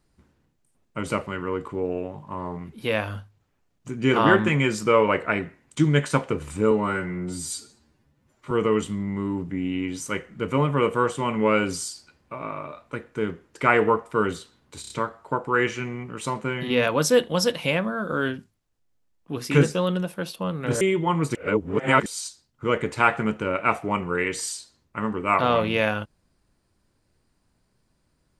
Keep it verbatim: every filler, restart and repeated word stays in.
That was definitely really cool. Um, Yeah. the, yeah, the weird thing Um, is though, like I do mix up the villains for those movies. Like the villain for the first one was uh like the guy who worked for his the Stark Corporation or something. yeah, was it was it Hammer or was he the Because villain in the first one the or C one was the guy who like attacked him at the F one race. I remember that Oh one. yeah.